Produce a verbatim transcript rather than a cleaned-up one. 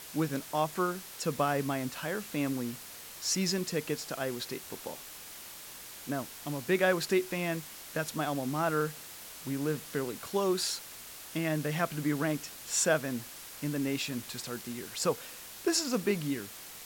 with an offer to buy my entire family season tickets to Iowa State football. Now, I'm a big Iowa State fan. That's my alma mater. We live fairly close, and they happen to be ranked seven in the nation to start the year. So this is a big year.